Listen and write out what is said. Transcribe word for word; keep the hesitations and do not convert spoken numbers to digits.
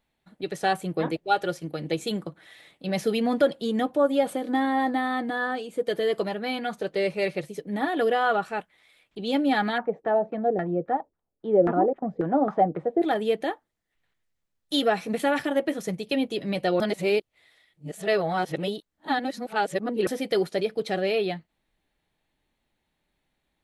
Yo pesaba ¿Ya? cincuenta y cuatro, cincuenta y cinco y me subí un montón y no podía hacer nada, nada, nada. Hice, traté de comer menos, traté de hacer ejercicio, nada lograba bajar. Y vi a mi mamá que estaba haciendo la dieta y de verdad Ajá. le funcionó. O sea, empecé a hacer la dieta y baj- empecé a bajar de peso. Sentí que mi ti- metabolismo se se rebotó, se me- ah, no es un fácil. No sé si te gustaría escuchar de ella.